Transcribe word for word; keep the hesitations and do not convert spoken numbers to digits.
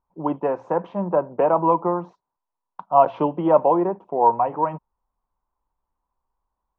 with the exception that beta blockers uh, should be avoided for migraine